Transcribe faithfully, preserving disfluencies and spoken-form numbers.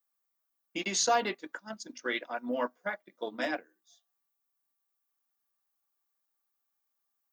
He decided to concentrate on more practical matters.